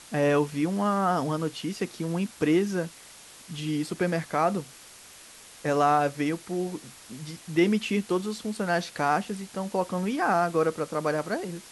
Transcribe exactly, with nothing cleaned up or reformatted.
É, eu vi uma, uma notícia que uma empresa de supermercado, ela veio por de- demitir todos os funcionários de caixas e estão colocando I A agora para trabalhar para eles.